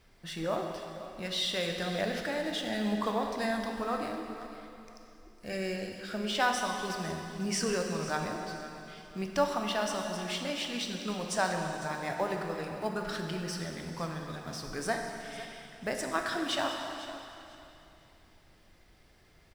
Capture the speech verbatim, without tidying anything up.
רשויות, יש יותר מאלף כאלה שמוכרות לאנתרופולוגיה. חמישה עשר אחוז מהם ניסו להיות מונוגמיות. מתוך חמישה עשר אחוז, שני שליש נתנו מוצא למונוגמיה או לגברים, או בחגים מסוימים, או כל מיני דברים מהסוג הזה. בעצם רק חמישה